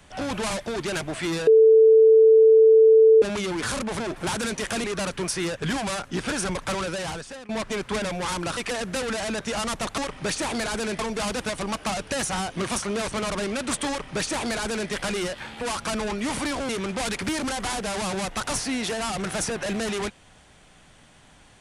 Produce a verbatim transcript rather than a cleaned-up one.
قود ديالنا بوفيه ويخربوا في العداله الانتقاليه للاداره التونسيه اليوم يفرزها من القانون هذايا على سائر المواطنين التوانه معامله الدوله التي اناط القور باش تحمي العداله الانتقاليه بعودتها في المقطع التاسعه من الفصل مئة وثمانية وأربعين من الدستور باش تحمي العداله الانتقاليه. هو قانون يفرغ من بعد كبير من ابعادها وهو تقصي جرائم الفساد المالي